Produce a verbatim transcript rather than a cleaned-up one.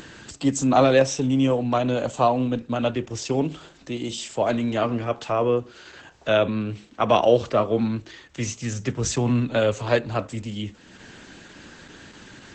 Es geht in allererster Linie um meine Erfahrung mit meiner Depression, die ich vor einigen Jahren gehabt habe, ähm, aber auch darum, wie sich diese Depression äh, verhalten hat, wie die